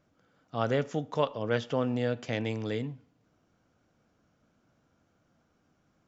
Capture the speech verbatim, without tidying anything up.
are there food court or restaurant near Canning Lane